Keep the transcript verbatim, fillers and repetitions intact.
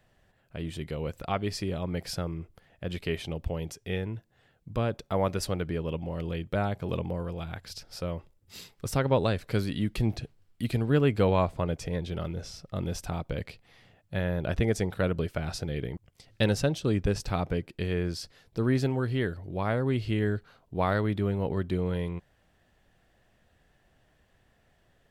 I usually go with. Obviously, I'll mix some educational points in, but I want this one to be a little more laid back, a little more relaxed. So let's talk about life, because you can t- you can really go off on a tangent on this on this topic, and I think it's incredibly fascinating. And essentially, this topic is the reason we're here. Why are we here? Why are we doing what we're doing?